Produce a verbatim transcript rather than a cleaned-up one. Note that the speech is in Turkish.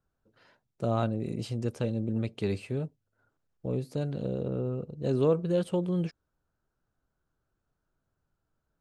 Daha hani işin detayını bilmek gerekiyor. O yüzden eee, ya zor bir ders olduğunu